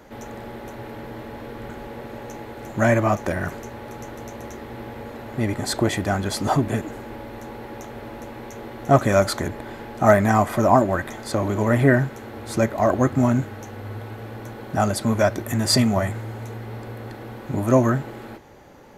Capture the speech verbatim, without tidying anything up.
Right about there. Maybe you can squish it down just a little bit. Okay, that looks good. Alright, now for the artwork. So we go right here, select artwork one. Now let's move that in the same way. Move it over.